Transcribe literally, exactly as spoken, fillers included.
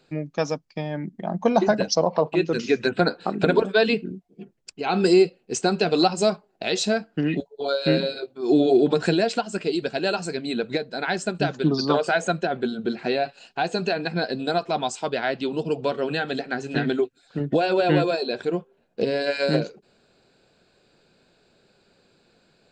وكذا بكام، يعني كل حاجة جدا بصراحة الحمد جدا لله. جدا. فانا الحمد فانا بقول في لله. بالي يا عم ايه، استمتع باللحظه، عيشها م- و... م- و... وما تخليهاش لحظه كئيبه، خليها لحظه جميله بجد. انا عايز استمتع بال- بالدراسه، عايز بالظبط. استمتع بال... بالحياه، عايز استمتع ان احنا ان انا اطلع مع اصحابي عادي ونخرج بره ونعمل اللي احنا عايزين م- نعمله، م- و و و م- و الى اخره. م. آه،